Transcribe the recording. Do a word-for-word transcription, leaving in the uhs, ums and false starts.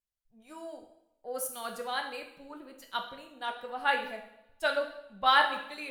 You, ਉਸ ਨੌਜਵਾਨ ਨੇ ਪੂਲ ਵਿੱਚ ਆਪਣੀ ਨੱਕ ਵਹਾਈ ਹੈ। ਚੱਲੋਬਾਹਰ ਨਿਕਲੀਏ।